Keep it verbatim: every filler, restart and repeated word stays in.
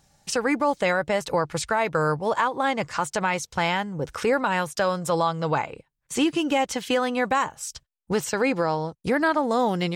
Cerebral therapist or prescriber will outline a customized plan with clear milestones along the way, so you can get to feeling your best. With Cerebral, you're not alone in your